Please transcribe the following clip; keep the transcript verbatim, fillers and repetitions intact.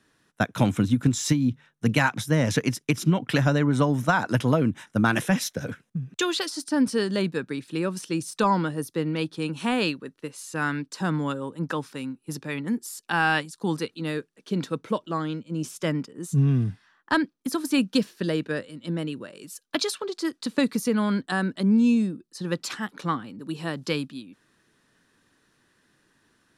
that conference, you can see the gaps there. So it's it's not clear how they resolve that, let alone the manifesto. George, let's just turn to Labour briefly. Obviously, Starmer has been making hay with this um, turmoil engulfing his opponents. Uh, he's called it, you know, akin to a plot line in EastEnders. Mm. Um, it's obviously a gift for Labour in, in many ways. I just wanted to, to focus in on um, a new sort of attack line that we heard debut.